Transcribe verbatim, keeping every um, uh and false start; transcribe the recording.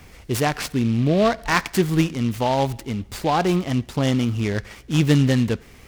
is actually more actively involved in plotting and planning here even than the